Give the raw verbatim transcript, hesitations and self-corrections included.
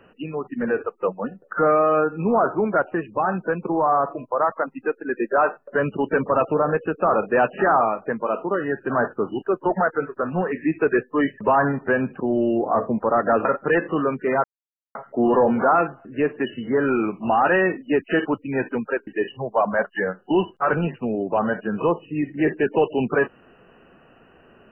din ultimele săptămâni, că nu ajung acești bani pentru a cumpăra cantitățile de gaz pentru temperatura necesară. De acea temperatură este mai scăzută, tocmai pentru că nu există destui bani pentru a cumpăra gaz. Prețul încheiat cu Romgaz este și el mare, e cel puțin este un preț, deci nu va merge în sus, dar nici nu va merge în jos și este tot un preț